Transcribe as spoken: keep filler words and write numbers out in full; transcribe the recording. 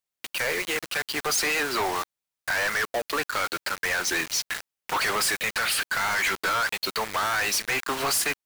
quer e ele quer que você resolva. Aí é meio complicado também às vezes, porque você tenta ficar ajudando e tudo mais, e meio que você